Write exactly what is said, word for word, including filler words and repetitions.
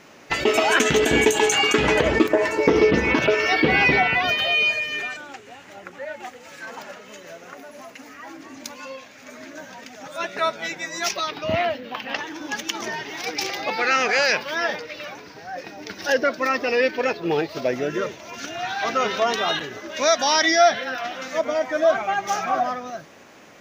इधर पड़ा चले पूरा समान भाई जो बाहर ही है बाहर चलो।